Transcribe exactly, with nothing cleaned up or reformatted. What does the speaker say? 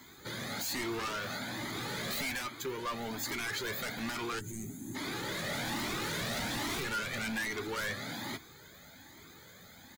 to uh, heat up to a level that's going to actually affect the metallurgy in a, in a negative way.